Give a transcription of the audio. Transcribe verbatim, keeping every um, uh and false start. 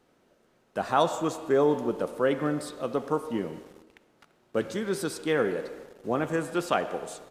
The house was filled with the fragrance of the perfume. But Judas Iscariot, one of his disciples,